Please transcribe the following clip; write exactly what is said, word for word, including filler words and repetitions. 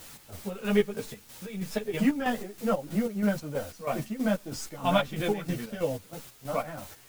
Well, let me put this to you. You, said, you met, no, you, you answer this. Right. If you met this guy I'm actually before he killed, not right. now.